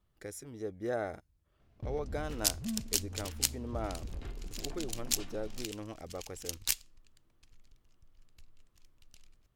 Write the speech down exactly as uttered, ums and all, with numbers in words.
Kasamgyabea a ɔwɔ Ghana edikanfo binom a wohue hɔn bogya gui no ho abakɔsɛm.